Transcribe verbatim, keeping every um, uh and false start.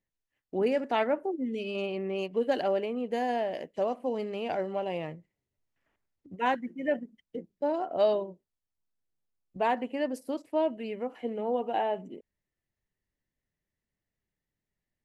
وهي بتعرفه ان ان جوزها الاولاني ده توفى وان هي ارمله يعني. بعد كده بالصدفه اه بعد كده بالصدفه بيروح ان هو بقى